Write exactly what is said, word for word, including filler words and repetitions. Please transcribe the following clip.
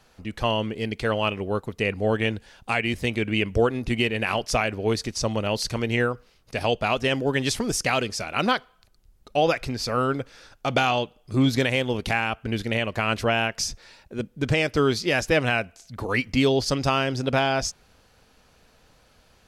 to come into Carolina to work with Dan Morgan. I do think it would be important to get an outside voice, get someone else to come in here to help out Dan Morgan just from the scouting side. I'm not all that concerned about who's going to handle the cap and who's going to handle contracts. The, the Panthers, yes, they haven't had great deals sometimes in the past.